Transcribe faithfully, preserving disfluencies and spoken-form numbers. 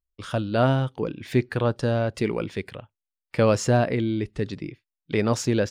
الخلاق والفكرة تلو الفكرة كوسائل للتجديف لنصل